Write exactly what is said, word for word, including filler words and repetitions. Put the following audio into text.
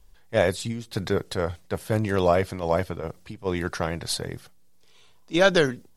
Yeah, it's used to de- to defend your life and the life of the people you're trying to save. The other